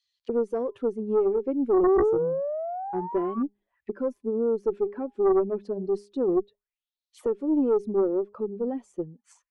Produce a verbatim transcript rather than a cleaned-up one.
The result was a year of invaliditism, and then, because the rules of recovery were not understood, several years more of convalescence.